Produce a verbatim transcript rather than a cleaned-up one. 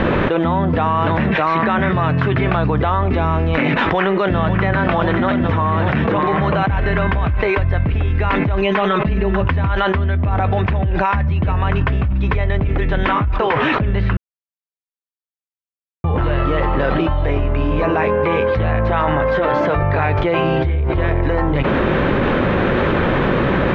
넌 당, 시간을 맞추지 말고 당장에 보는 건 어때 난 원해 넌 턴 전부 못 알아들으면 어때 어차피 감정에 너는 필요 없잖아 눈을 바라본 통가지 가만히 있기에는 힘들잖아 또 근데 Yeah, lovely baby, I like that 잘 맞춰서 갈게 이제 넌 내게